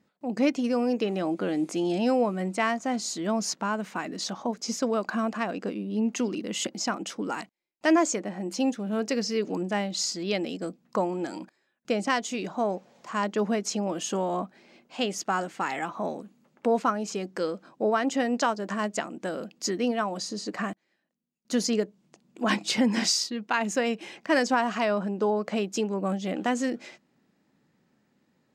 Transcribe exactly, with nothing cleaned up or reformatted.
我可以提供一点点我个人经验，因为我们家在使用 Spotify 的时候，其实我有看到它有一个语音助理的选项出来，但它写得很清楚说这个是我们在实验的一个功能，点下去以后它就会请我说 Hey Spotify， 然后播放一些歌，我完全照着他讲的指令让我试试看，就是一个完全的失败，所以看得出来还有很多可以进步的空间，但是